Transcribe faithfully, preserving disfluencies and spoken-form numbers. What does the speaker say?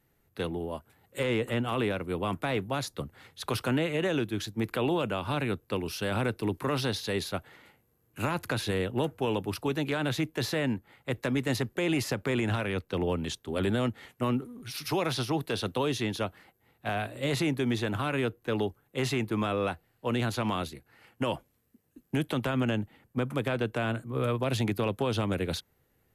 harjoittelua. Ei, en aliarvio, vaan päinvastoin. Koska ne edellytykset, mitkä luodaan harjoittelussa ja harjoitteluprosesseissa, ratkaisee loppujen lopuksi kuitenkin aina sitten sen, että miten se pelissä pelin harjoittelu onnistuu. Eli ne on, ne on suorassa suhteessa toisiinsa. Ää, esiintymisen harjoittelu esiintymällä on ihan sama asia. No, nyt on tämmöinen, me, me käytetään varsinkin tuolla Pohjois-Amerikassa